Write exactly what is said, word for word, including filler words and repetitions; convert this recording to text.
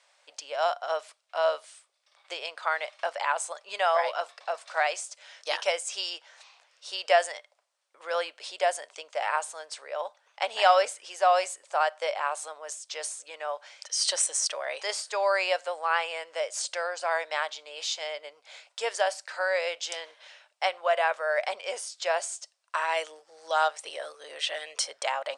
idea of of the incarnate of Aslan, you know, right. of of Christ, yeah. because he he doesn't really he doesn't think that Aslan's real. And he right. always he's always thought that Aslan was just, you know, it's just a story. The story of the lion that stirs our imagination and gives us courage and and whatever. And it's just I love the allusion to doubting